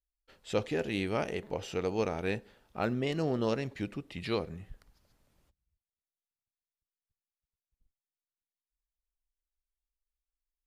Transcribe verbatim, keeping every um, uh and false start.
So che arriva e posso lavorare almeno un'ora in più tutti i giorni.